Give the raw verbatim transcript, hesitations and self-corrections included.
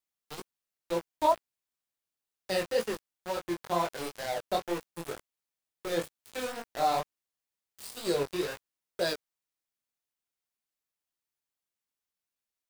And this is what we call a uh, double figure. With two uh, steel here that